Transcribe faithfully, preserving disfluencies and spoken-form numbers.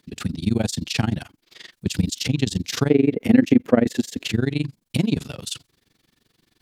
between the U S and China, which means changes in trade, energy prices, security, any of those.